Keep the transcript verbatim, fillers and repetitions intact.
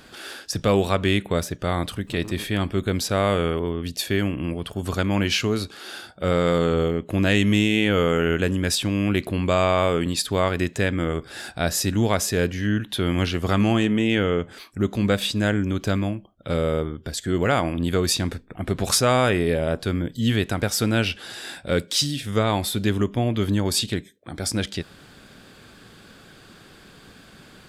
c'est pas au rabais, quoi. C'est pas un truc qui a été fait un peu comme ça, euh, vite fait. On, on retrouve vraiment les choses euh, qu'on a aimé, euh, l'animation, les combats, une histoire et des thèmes euh, assez lourds, assez adultes. Moi, j'ai vraiment aimé euh, le combat final, notamment. Euh, parce que voilà, on y va aussi un peu un peu pour ça, et Atom Eve est un personnage euh, qui va, en se développant, devenir aussi quelque, un personnage qui est